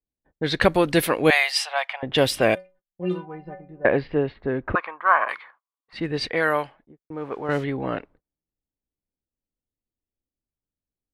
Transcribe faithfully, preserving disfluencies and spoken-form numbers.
There's a couple of different ways that I can adjust that. One of the ways I can do that is just to click and drag. See this arrow? You can move it wherever you want.